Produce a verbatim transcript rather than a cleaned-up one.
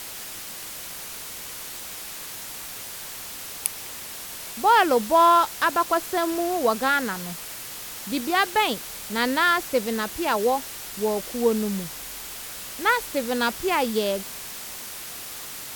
Bọọlụ bọ abakwasemu wọ Ghana no. Dibia ben na na Stephen Apia wo wo kuo no mu. Na Stephen Apia ye